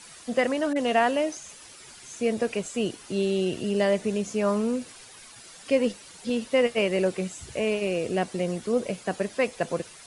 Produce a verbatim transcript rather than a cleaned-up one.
En términos generales, siento que sí. Y, y la definición que dijiste de, de lo que es eh, la plenitud está perfecta, porque